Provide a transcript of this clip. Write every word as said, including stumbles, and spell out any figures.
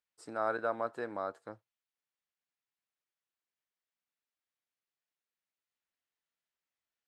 Assim, na área da matemática.